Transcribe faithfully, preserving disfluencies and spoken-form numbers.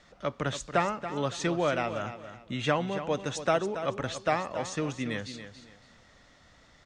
a prestar la seua arada, i Jaume pot estar-ho a prestar els seus diners.